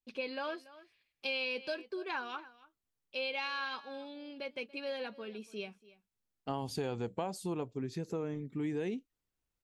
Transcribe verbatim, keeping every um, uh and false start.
El que los eh, torturaba era un detective de la policía. Ah, o sea, de paso, la policía estaba incluida ahí.